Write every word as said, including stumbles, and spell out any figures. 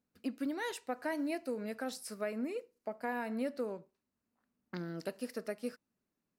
И понимаешь, пока нету, мне кажется, войны, пока нету каких-то таких